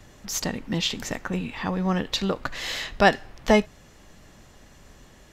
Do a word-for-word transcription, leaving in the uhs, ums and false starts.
static mesh exactly how we want it to look, but they